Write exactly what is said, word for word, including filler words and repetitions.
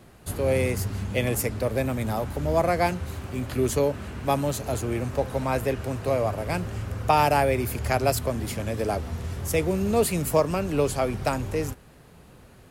Esto es en el sector denominado como Barragán. Incluso vamos a subir un poco más del punto de Barragán para verificar las condiciones del agua. Según nos informan los habitantes